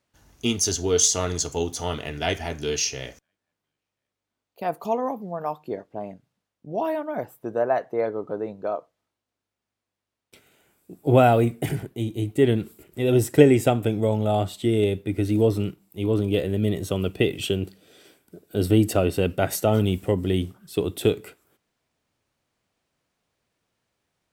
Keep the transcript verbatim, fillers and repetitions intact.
Inter's worst signings of all time, and they've had their share. Kev, Kolarov and Ranocchia are playing. Why on earth did they let Diego Godin go? Well, he, he he didn't. There was clearly something wrong last year because he wasn't he wasn't getting the minutes on the pitch, and as Vito said, Bastoni probably sort of took